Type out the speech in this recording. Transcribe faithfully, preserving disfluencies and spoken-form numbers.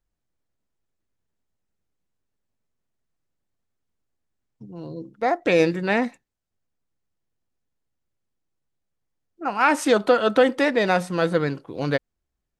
Hum, Depende, né? Não, assim, eu tô, eu tô entendendo assim mais ou menos onde é.